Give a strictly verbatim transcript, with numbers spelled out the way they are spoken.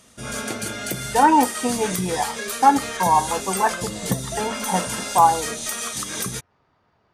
During his senior year, Sunstrom was elected to the Saint Ted Society.